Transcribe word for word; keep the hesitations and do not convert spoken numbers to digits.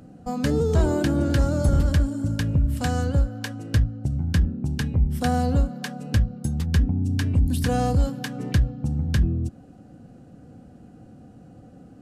Aumentar o love, fala, fala, me estraga.